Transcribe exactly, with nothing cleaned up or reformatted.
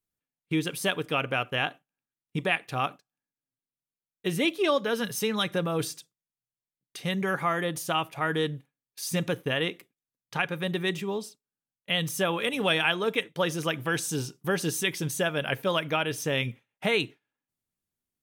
He was upset with God about that. He backtalked. Ezekiel doesn't seem like the most tender-hearted, soft-hearted, sympathetic type of individuals. And so anyway, I look at places like verses verses six and seven. I feel like God is saying, hey,